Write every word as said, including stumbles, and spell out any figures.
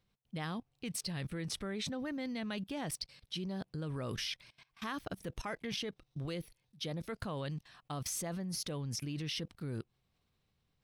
Now, it's time for Inspirational Women and my guest, Gina LaRoche, half of the partnership with Jennifer Cohen of Seven Stones Leadership Group.